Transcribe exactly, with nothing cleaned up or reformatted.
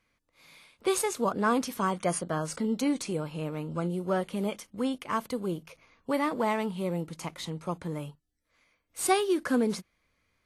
This is what ninety-five decibels can do to your hearing when you work in it week after week without wearing hearing protection properly. Say you come into